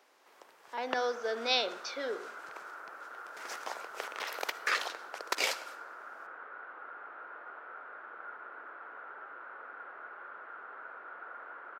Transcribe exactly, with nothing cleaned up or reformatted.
I know the name too.